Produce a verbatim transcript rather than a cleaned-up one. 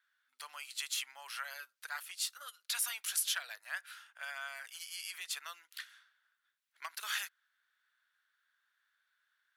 do moich dzieci może trafić, no czasami przestrzelę, nie? I, i, i wiecie, no mam trochę